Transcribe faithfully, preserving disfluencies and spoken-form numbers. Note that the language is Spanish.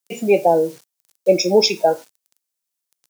Metal en su música.